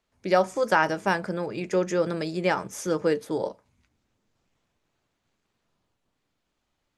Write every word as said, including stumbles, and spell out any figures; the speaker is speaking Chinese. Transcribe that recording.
比较复杂的饭，可能我一周只有那么一两次会做。